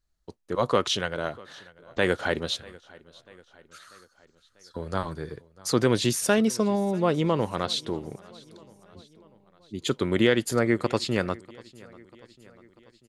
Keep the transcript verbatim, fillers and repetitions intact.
ってワクワクしながら大学入りましたね。そう、なので、そう、でも実際にその、まあ今の話と、にちょっと無理やりつなげる形にはなって、